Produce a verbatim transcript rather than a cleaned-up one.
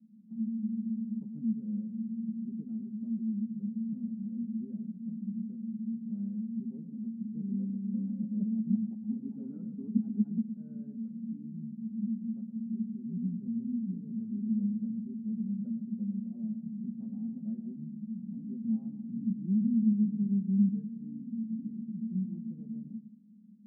Und äh, ich kriege angespannte Gesichter, hm. ja, sehr angespannte Gesichter, weil wir wollten ja was sehr Besonderes machen. Und da hörst du anhand äh, dem, was ich jetzt hier so um mich herum sehe und erlebe, glaube ich, das wird heute was ganz Besonderes. Aber ich fange an, drei rum. Wir fahren gegen die Uhrzeigersinn, deswegen gehe ich im Uhrzeigersinn